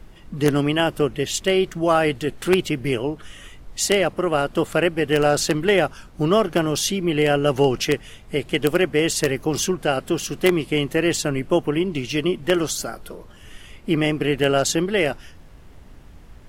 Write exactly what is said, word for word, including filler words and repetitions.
denominato The Statewide Treaty Bill, se approvato farebbe dell'Assemblea un organo simile alla Voce e che dovrebbe essere consultato su temi che interessano i popoli indigeni dello Stato. I membri dell'Assemblea